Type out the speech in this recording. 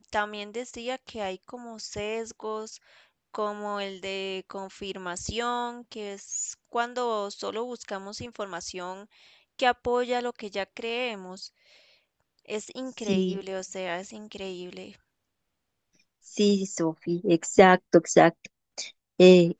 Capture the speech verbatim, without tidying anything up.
También decía que hay como sesgos, como el de confirmación, que es cuando solo buscamos información que apoya lo que ya creemos. Es Sí, increíble, o sea, es increíble. sí, Sofi, exacto, exacto.